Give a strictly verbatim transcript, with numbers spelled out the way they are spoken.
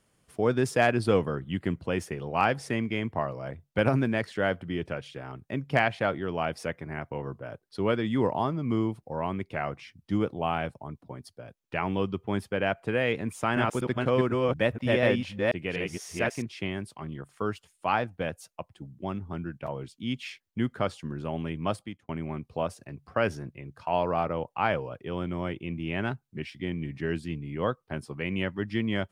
Before this ad is over, you can place a live same-game parlay, bet on the next drive to be a touchdown, and cash out your live second-half over bet. So whether you are on the move or on the couch, do it live on PointsBet. Download the PointsBet app today and sign up with the code BetTheEdge to get a second chance on your first five bets up to one hundred dollars each. New customers only, must be twenty-one plus and present in Colorado, Iowa, Illinois, Indiana, Michigan, New Jersey, New York, Pennsylvania, Virginia,